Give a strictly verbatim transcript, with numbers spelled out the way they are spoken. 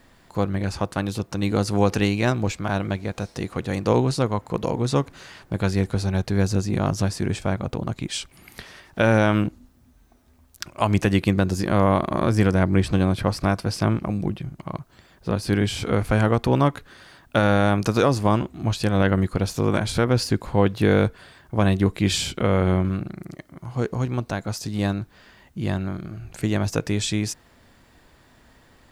akkor még ez hatványozottan igaz volt régen, most már megértették, hogy ha én dolgozok, akkor dolgozok, meg azért köszönhető ez az ilyen zajszűrős válogatónak is. Um, amit egyébként bent az, a, az irodában is nagyon nagy hasznát veszem, amúgy a zajszűrős fejhallgatónak. Um, tehát az van, most jelenleg, amikor ezt az adást felvesszük, hogy uh, van egy jó kis, um, hogy, hogy mondták azt, hogy ilyen, ilyen figyelmeztetési